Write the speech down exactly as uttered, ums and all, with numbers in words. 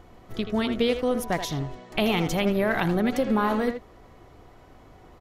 fifty point vehicle inspection, and ten year unlimited mileage